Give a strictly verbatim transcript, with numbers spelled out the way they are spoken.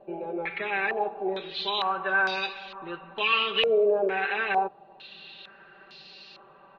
جهنم كانت مرصادا للطاغين مآبا